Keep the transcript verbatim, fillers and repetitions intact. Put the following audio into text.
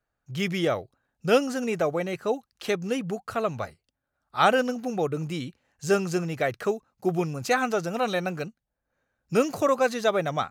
गिबियाव, नों जोंनि दावबायनायखौ खेबनै बुक खालामबाय, आरो नों बुंबावदों दि जों जोंनि गाइडखौ गुबुन मोनसे हान्जाजों रानलायनांगोन। नों खर' गाज्रि जाबाय नामा?